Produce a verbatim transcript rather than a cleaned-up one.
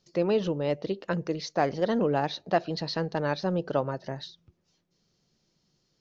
Sistema isomètric en cristalls granulars de fins a centenars de micròmetres.